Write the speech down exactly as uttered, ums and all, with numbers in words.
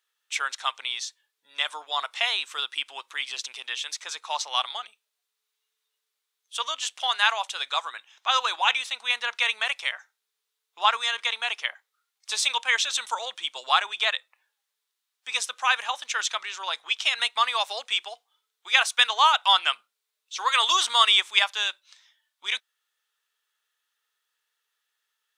insurance companies never want to pay for the people with pre-existing conditions because it costs a lot of money. So they'll just pawn that off to the government. By the way, why do you think we ended up getting Medicare? Why do we end up getting Medicare? It's a single-payer system for old people. Why do we get it? Because the private health insurance companies were like, we can't make money off old people. We got to spend a lot on them. So we're going to lose money if we have to... We do